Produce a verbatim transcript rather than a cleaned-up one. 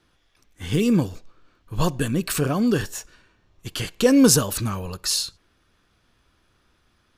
Hemel, wat ben ik veranderd? Ik herken mezelf nauwelijks.